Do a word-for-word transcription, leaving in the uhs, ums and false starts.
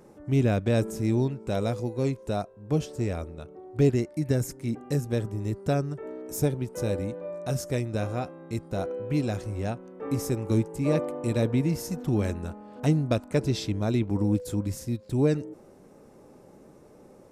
Mila behatziehun eta laurogeita bostean, bere idazki ezberdinetan, zerbitzari, azkaindara eta bilarria izen goitiak erabili zituen, hainbat katexima liburu itzuli zituen